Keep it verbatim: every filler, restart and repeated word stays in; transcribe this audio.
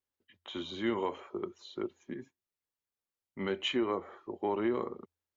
Yettezzi ɣef tsertit, mačči ɣef tɣuri.